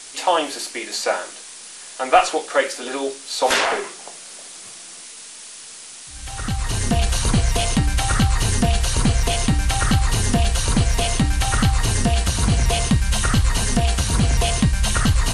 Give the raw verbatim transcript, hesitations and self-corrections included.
times the speed of sound. And that's what creates the little sonic boom.